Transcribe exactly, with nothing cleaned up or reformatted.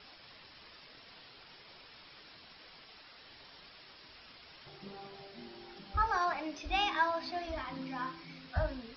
Hello, and today I will show you how to draw um,